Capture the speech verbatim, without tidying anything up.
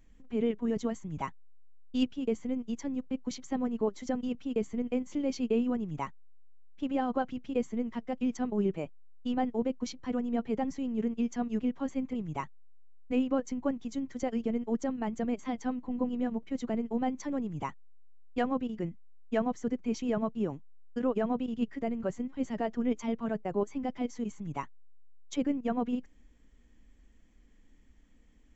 배를 보여주었습니다. 이피에스는 이천육백구십삼 원이고 추정 이피에스는 엔 에이 원입니다. 피비알과 비피에스는 각각 일 점 오일 배, 이만 오백구십팔 원이며 배당 수익률은 일 점 육일 퍼센트입니다. 네이버 증권 기준 투자 의견은 오 점 만점에 사 점 공공이며 목표 주가는 오만 천 원입니다. 영업이익은 영업소득 대시 영업비용으로 영업이익이 크다는 것은 회사가 돈을 잘 벌었다고 생각할 수 있습니다. 최근 영업이익